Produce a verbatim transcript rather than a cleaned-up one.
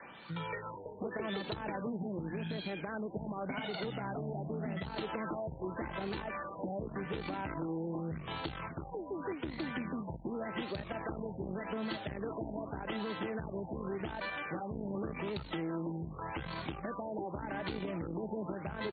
Puta na cara do ruim, você sentando com maldade, putaria de verdade, com toque de sacanagem, é isso que faço. E a cinquenta tá no fundo, eu tô metendo com vontade, você na atividade, pra mim enlouquecer. Eu tô na vara de vermelho, você sentando